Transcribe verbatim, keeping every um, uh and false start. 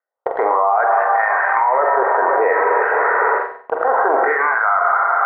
rod and smaller piston pins. The piston pins are